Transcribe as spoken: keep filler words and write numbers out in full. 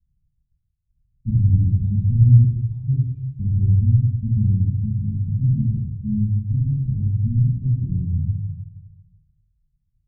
Sie ernähren sich praktisch von verschiedenen Kribbenwesen und kleinen Insekten, kann das aber kaum noch laufen.